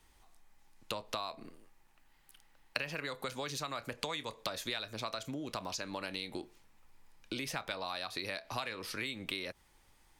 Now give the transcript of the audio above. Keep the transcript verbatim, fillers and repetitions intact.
tota, reservijoukkueessa voisi sanoa, että me toivottaisiin vielä, että me saataisiin muutama semmoinen niin kuin lisäpelaaja siihen harjoitusrinkiin.